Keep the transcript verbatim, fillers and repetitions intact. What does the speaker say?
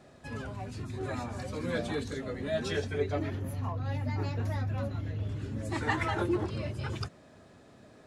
Sau nu e aceeași telecabină? Nu e aceeași telecabină.